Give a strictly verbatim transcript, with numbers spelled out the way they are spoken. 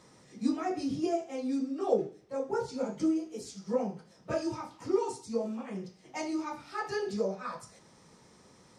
You might be here and you know that what you are doing is wrong, but you have closed your mind and you have hardened your heart.